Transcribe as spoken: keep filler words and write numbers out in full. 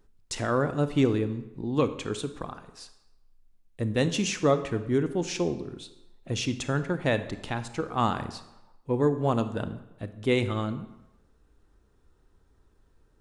Tara of Helium looked her surprise, and then she shrugged her beautiful shoulders as she turned her head to cast her eyes over one of them at Gahan.